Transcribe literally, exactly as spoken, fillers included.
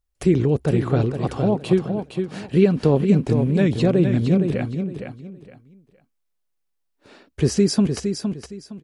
Tillåta dig själv att ha kul. Rent av inte nöja dig med mindre. Precis som, precis som, precis som